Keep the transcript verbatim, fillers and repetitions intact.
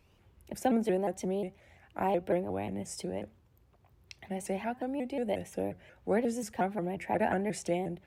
if someone's doing that to me, I bring awareness to it. And I say, how come you do this? Or where does this come from? I try to understand